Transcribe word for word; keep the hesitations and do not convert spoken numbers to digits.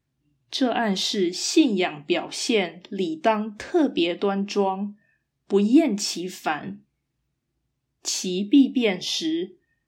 这暗示信仰表现理当特别端庄，不厌其烦。其必变时，